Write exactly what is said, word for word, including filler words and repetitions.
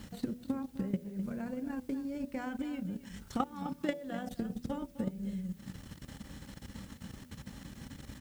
Soupe trempée, voilà les mariés qui arrivent, trempez la soupe trempée.